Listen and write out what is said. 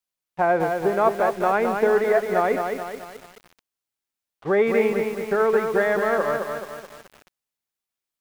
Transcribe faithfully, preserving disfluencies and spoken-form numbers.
have been up at nine thirty at night, grading Shirley Grammer or